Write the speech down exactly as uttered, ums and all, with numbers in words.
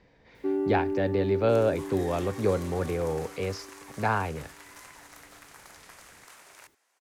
อยากจะ deliver ไอ้ตัวรถยนต์โมเดล S ได้เนี่ย